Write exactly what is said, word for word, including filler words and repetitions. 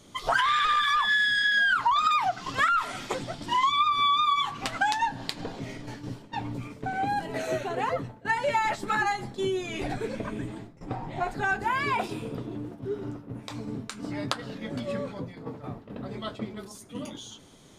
Даєш, маленький! Podchodzę! Ja też nie widzę pod jego tam. A nie macie innego stylu?